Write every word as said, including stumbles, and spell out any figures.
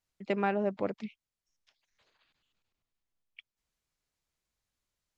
el tema de los deportes.